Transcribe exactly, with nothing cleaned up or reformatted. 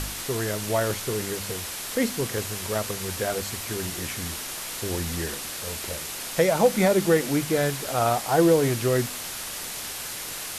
Story on Wire Story here says, Facebook has been grappling with data security issues for years. Okay. Hey, I hope you had a great weekend. Uh, I really enjoyed